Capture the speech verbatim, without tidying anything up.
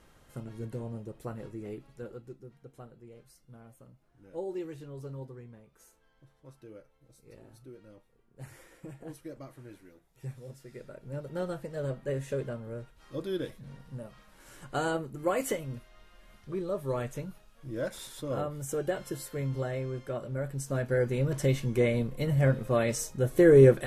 Kind of the Dawn of the Planet of the Apes, the, the, the, the Planet of the Apes marathon. Yeah. All the originals and all the remakes. Let's do it. Let's, yeah. let's do it now. Once we get back from Israel. Yeah, once we get back. No, no I think they'll, have, they'll show it down the road. Oh, do they? No. Um, writing. We love writing. Yes. So. Um, so adaptive screenplay. We've got American Sniper, The Imitation Game, Inherent Vice, The Theory of